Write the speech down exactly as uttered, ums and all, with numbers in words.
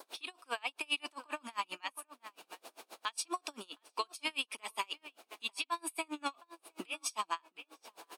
広く空いているところがあります。足元にご注意ください。いちばん線の電車は